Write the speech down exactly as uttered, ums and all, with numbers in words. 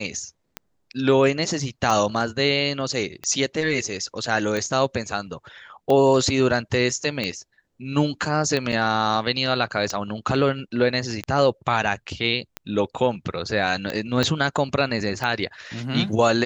es, lo he necesitado más de, no sé, siete veces, o sea, lo he estado pensando, o si durante este mes nunca se me ha venido a la cabeza o nunca lo, lo he necesitado, ¿para qué lo compro? O sea, no, no es una compra necesaria. Ujú. Igual